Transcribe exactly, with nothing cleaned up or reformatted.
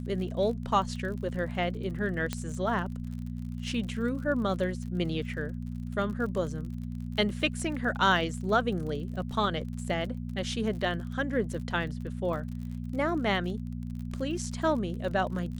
in the old posture with her head in her nurse's lap, she drew her mother's miniature from her bosom, and fixing her eyes lovingly upon it, said, as she had done hundreds of times before, "Now, Mammy, please tell me about my